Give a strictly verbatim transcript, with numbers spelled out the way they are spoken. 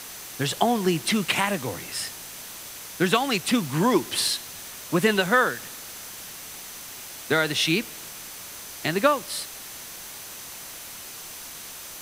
There's only two categories. There's only two groups within the herd. There are the sheep and the goats.